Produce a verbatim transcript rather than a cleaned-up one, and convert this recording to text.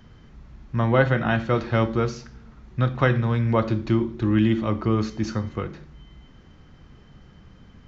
My wife and I felt helpless, not quite knowing what to do to relieve our girl's discomfort.